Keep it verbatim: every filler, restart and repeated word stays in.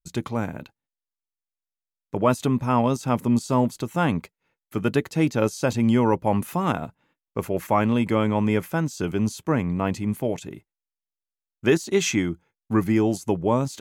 declared. The Western powers have themselves to thank for the dictator setting Europe on fire before finally going on the offensive in spring nineteen forty. This issue reveals the worst